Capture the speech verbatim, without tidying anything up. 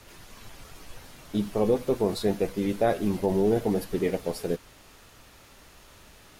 Il prodotto consente attività in comune come spedire posta elettronica.